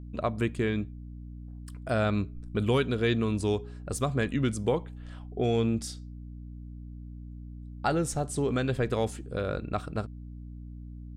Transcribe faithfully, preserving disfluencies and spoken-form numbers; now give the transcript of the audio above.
abwickeln, ähm, mit Leuten reden und so. Das macht mir halt übelst Bock. Und alles hat so im Endeffekt darauf äh, nach, nach